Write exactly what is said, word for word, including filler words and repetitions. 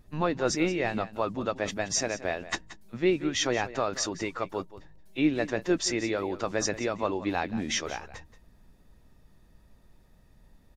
Majd az éjjel-nappal Budapestben szerepelt, végül saját talkszóté kapott, illetve több széria óta vezeti a Való Világ műsorát.